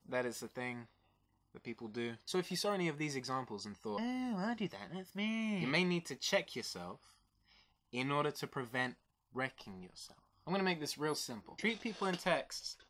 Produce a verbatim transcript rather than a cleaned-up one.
that is the thing that people do. So if you saw any of these examples and thought, oh, I do that, that's me, you may need to check yourself in order to prevent wrecking yourself. I'm going to make this real simple. Treat people in texts